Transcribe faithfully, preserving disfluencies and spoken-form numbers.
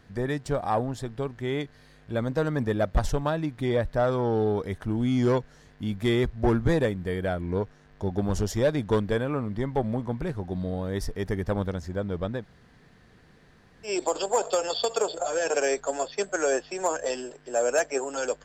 derecho a un sector que lamentablemente la pasó mal y que ha estado excluido, y que es volver a integrarlo co- como sociedad y contenerlo en un tiempo muy complejo como es este que estamos transitando de pandemia. Sí, por supuesto. Nosotros, a ver, como siempre lo decimos, el, la verdad que es uno de los